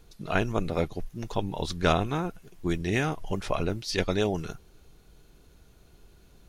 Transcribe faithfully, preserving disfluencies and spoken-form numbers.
Die meisten Einwanderergruppen kommen aus Ghana, Guinea und vor allem Sierra Leone.